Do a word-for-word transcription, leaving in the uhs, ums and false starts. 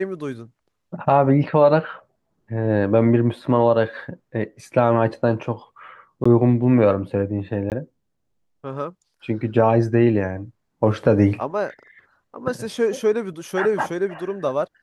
mi duydun? Abi ilk olarak e, ben bir Müslüman olarak e, İslami açıdan çok uygun bulmuyorum söylediğin şeyleri. Hı hı. Çünkü caiz değil yani. Hoş da değil. Ama ama işte şöyle, şöyle bir şöyle bir şöyle bir durum da var.